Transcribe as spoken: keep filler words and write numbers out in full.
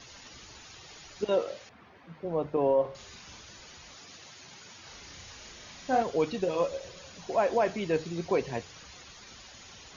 这这么多，但我记得外外币的是不是柜台